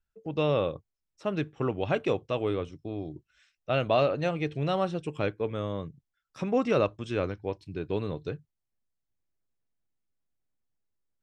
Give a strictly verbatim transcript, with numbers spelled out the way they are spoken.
보다 사람들이 별로 뭐 할 게 없다고 해가지고 나는 만약에 동남아시아 쪽 갈 거면 캄보디아 나쁘지 않을 것 같은데 너는 어때?